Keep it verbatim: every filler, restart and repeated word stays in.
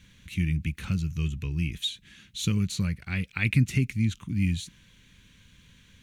executing because of those beliefs. So it's like I, I can take these these